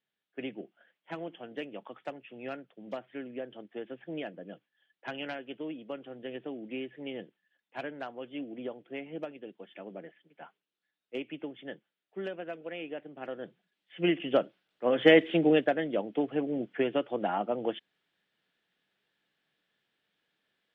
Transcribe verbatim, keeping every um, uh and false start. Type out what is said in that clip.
그리고 향후 전쟁 역학상 중요한 돈바스를 위한 전투에서 승리한다면 당연하게도 이번 전쟁에서 우리의 승리는 다른 나머지 우리 영토의 해방이 될 것이라고 말했습니다. 에이피통신은 쿨레바 장관의 이 같은 발언은 십일 주 전 러시아의 침공에 따른 영토 회복 목표에서 더 나아간 것이